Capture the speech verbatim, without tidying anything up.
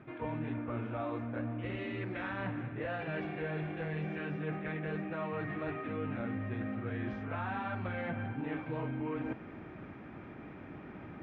Помнить, пожалуйста, имя. Я растерян все еще жив, когда снова смотрю на все свои шрамы. Мне хлопают